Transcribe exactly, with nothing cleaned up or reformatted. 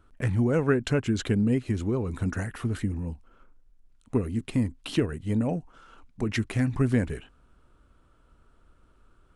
and whoever it touches can make his will and contract for the funeral. Well, you can't cure it, you know, but you can prevent it.